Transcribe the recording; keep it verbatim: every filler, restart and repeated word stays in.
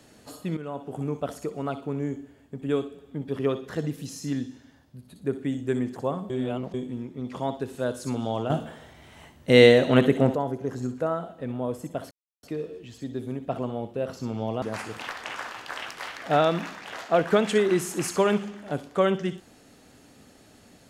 Stimulant pour nous parce qu'on a connu une période, une période très difficile depuis deux mille trois. Il y a eu une, une grande défaite à ce moment-là. Et on était content avec les résultats, et moi aussi parce que je suis devenu parlementaire à ce moment-là, bien sûr. Um, our country is, is current, uh, currently